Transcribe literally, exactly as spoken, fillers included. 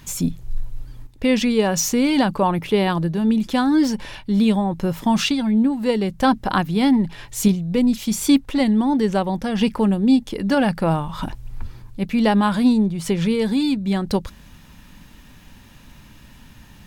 Si. P J A C, l'accord nucléaire de deux mille quinze, l'Iran peut franchir une nouvelle étape à Vienne s'il bénéficie pleinement des avantages économiques de l'accord. Et puis la marine du C G R I, bientôt